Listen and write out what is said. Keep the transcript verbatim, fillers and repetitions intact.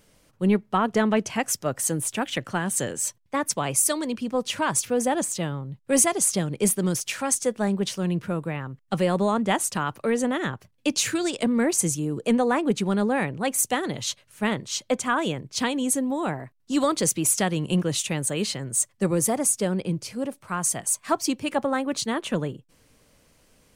when you're bogged down by textbooks and structure classes. That's why so many people trust Rosetta Stone. Rosetta Stone is the most trusted language learning program, available on desktop or as an app. It truly immerses you in the language you want to learn, like Spanish, French, Italian, Chinese, and more. You won't just be studying English translations. The Rosetta Stone intuitive process helps you pick up a language naturally.